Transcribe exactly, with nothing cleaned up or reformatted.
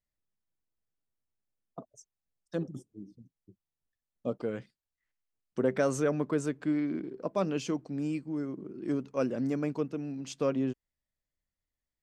Sempre fiz. Ok. Por acaso é uma coisa que, opá, nasceu comigo. Eu, eu- olha, a minha mãe conta-me histórias